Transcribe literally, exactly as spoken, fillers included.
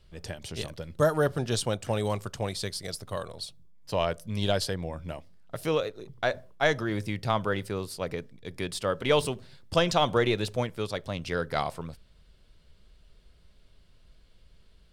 attempts or yeah. something. Brett Rippon just went twenty-one for twenty-six against the Cardinals. So I, need I say more? No. I feel like I, I agree with you. Tom Brady feels like a, a good start, but he also playing Tom Brady at this point feels like playing Jared Goff from a